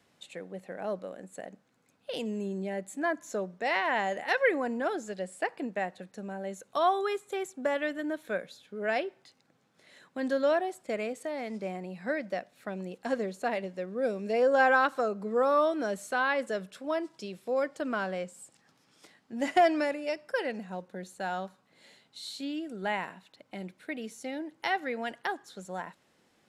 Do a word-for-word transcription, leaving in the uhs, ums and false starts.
her with her elbow and said, "Hey, Niña, it's not so bad. Everyone knows that a second batch of tamales always tastes better than the first, right?" When Dolores, Teresa, and Danny heard that from the other side of the room, they let off a groan the size of twenty-four tamales. Then Maria couldn't help herself. She laughed, and pretty soon everyone else was laughing.